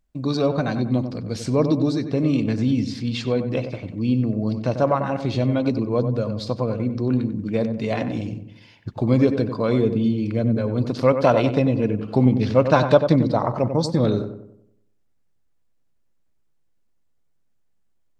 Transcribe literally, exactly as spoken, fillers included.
الجزء الاول كان عاجبني اكتر، بس برضو الجزء التاني لذيذ، فيه شويه ضحك حلوين. وانت طبعا عارف هشام ماجد والواد مصطفى غريب دول بجد يعني. الكوميديا التلقائيه دي جامده. وانت اتفرجت على ايه تاني غير الكوميدي؟ اتفرجت على الكابتن بتاع اكرم حسني ولا؟